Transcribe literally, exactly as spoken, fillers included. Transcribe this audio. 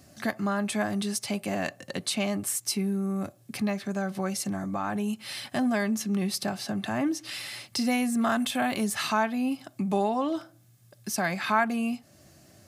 mantra and just take a, a chance to connect with our voice and our body and learn some new stuff sometimes. Today's mantra is Hari Bol. Sorry, Hari